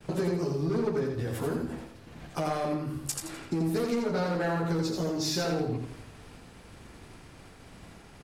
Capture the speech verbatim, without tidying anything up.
something a little bit different. Um, in thinking about America's unsettled